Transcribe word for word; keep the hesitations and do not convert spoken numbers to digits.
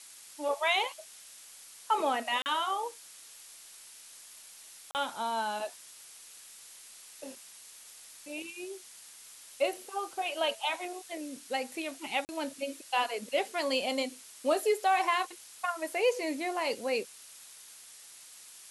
For rent? Come on now. Uh-uh. See? It's so crazy. Like everyone, like to your point, everyone thinks about it differently. And then once you start having conversations, you're like, wait,